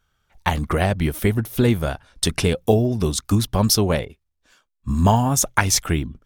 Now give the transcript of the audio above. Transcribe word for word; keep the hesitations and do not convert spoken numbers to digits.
And grab your favorite flavor to clear all those goosebumps away. Mars Ice Cream,